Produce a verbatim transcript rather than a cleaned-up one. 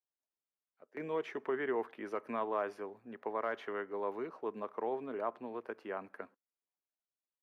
А ты ночью по веревке из окна лазил, не поворачивая головы, хладнокровно ляпнула Татьянка.